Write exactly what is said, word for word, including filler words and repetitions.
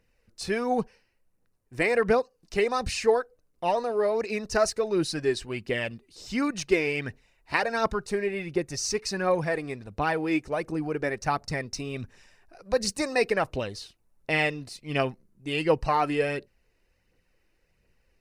Two, Vanderbilt came up short on the road in Tuscaloosa this weekend. Huge game. Had an opportunity to get to six and oh heading into the bye week. Likely would have been a top ten team, but just didn't make enough plays. And, you know, Diego Pavia,